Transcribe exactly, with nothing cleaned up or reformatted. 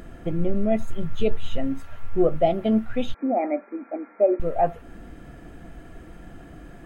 the numerous Egyptians who abandoned Christianity in favor of